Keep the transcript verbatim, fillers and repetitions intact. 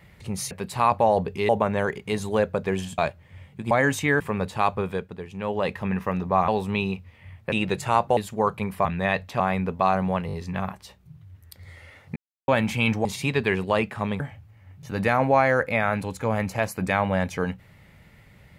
You can see the top bulb, is, bulb on there is lit, but there's uh, you can wires here from the top of it, but there's no light coming from the bottom. It tells me that the, the top bulb is working fine. That time the bottom one is not. Now, go ahead and change one. You see that there's light coming to the down wire, and let's go ahead and test the down lantern.